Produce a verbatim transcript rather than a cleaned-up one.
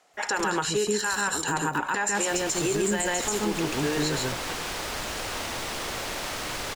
Da machen viel Krach und haben Abgaswerte jenseits von Gut und Böse.